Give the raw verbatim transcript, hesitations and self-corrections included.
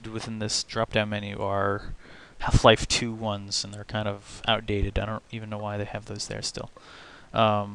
within this drop-down menu are Half-Life two ones, and they're kind of outdated. I don't even know why they have those there still. Um,